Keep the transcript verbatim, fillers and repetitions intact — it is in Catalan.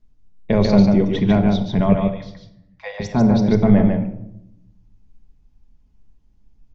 Els antioxidants fenòlics, que hi estan estretament